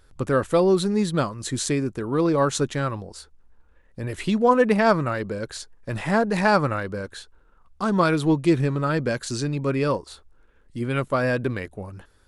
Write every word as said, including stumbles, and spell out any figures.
But there are fellows in these mountains who say that there really are such animals. And if he wanted to have an ibex, and had to have an ibex, I might as well get him an ibex as anybody else, even if I had to make one.